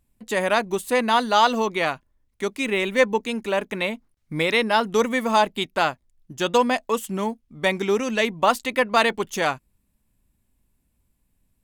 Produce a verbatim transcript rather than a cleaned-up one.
ਚਿਹਰਾ ਗੁੱਸੇ ਨਾਲ ਲਾਲ ਹੋ ਗਿਆ ਕਿਉਂਕਿ ਰੇਲਵੇ ਬੁਕਿੰਗ ਕਲਰਕ ਨੇ ਮੇਰੇ ਨਾਲ ਦੁਰਵਿਵਹਾਰ ਕੀਤਾ ਜਦੋਂ ਮੈਂ ਉਸ ਨੂੰ ਬੈਂਗਲੁਰੂ ਲਈ ਬੱਸ ਟਿਕਟ ਬਾਰੇ ਪੁੱਛਿਆ।